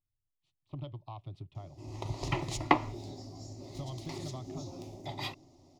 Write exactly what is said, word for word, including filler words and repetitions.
some type of offensive title. So I'm thinking about Cousins.